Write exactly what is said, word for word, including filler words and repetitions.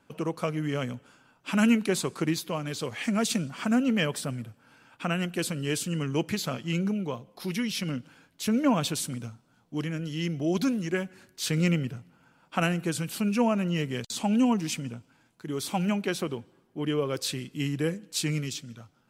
얻도록 하기 위하여 하나님께서 그리스도 안에서 행하신 하나님의 역사입니다. 하나님께서는 예수님을 높이사 임금과 구주이심을 증명하셨습니다. 우리는 이 모든 일의 증인입니다. 하나님께서는 순종하는 이에게 성령을 주십니다. 그리고 성령께서도 우리와 같이 이 일의 증인이십니다.